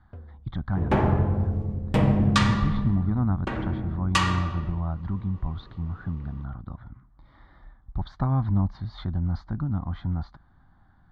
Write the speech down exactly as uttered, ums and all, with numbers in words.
i czekania na Ukrainę. Pieśń mówiono nawet w czasie wojny, że była drugim polskim hymnem narodowym. Powstała w nocy z siedemnastego na osiemnasty